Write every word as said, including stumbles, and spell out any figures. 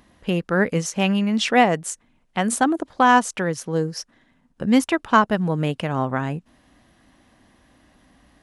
paper is hanging in shreds, and some of the plaster is loose, but Mister Popham will make it all right.